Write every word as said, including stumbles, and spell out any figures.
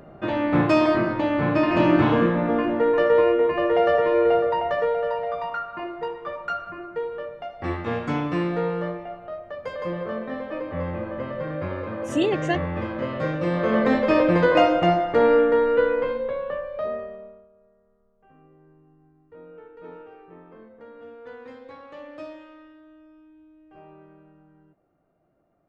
Sí, exacto.